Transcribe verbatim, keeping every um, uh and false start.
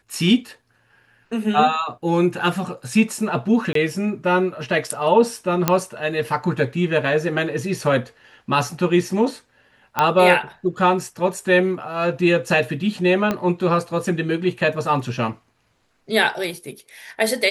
zieht äh, Mhm. und einfach sitzen, ein Buch lesen, dann steigst aus, dann hast eine fakultative Reise. Ich meine, es ist halt Massentourismus, aber Ja. du kannst trotzdem äh, dir Zeit für dich nehmen und du hast trotzdem die Möglichkeit, was anzuschauen. Ja, richtig. Also